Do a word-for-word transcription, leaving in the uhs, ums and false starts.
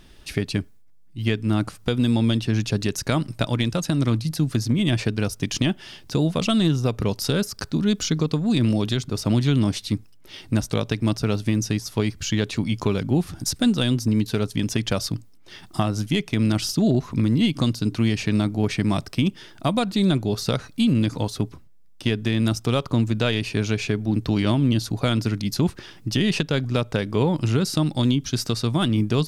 świecie. Jednak w pewnym momencie życia dziecka ta orientacja na rodziców zmienia się drastycznie, co uważany jest za proces, który przygotowuje młodzież do samodzielności. Nastolatek ma coraz więcej swoich przyjaciół i kolegów, spędzając z nimi coraz więcej czasu. A z wiekiem nasz słuch mniej koncentruje się na głosie matki, a bardziej na głosach innych osób. Kiedy nastolatkom wydaje się, że się buntują, nie słuchając rodziców, dzieje się tak dlatego, że są oni przystosowani do